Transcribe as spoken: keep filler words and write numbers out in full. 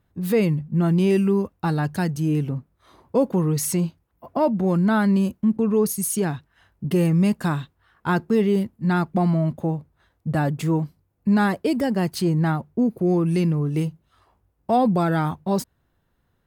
Vane nọ n'elu alaka dị elu. O kwuru sị, ọ bụ naanị mkpụrụ osisi a ga-eme ka akpịrị na-akpọ m nkụ dajụọ. Na ịgaghachi na ukwu ole na ole, ọ gbara ọsọ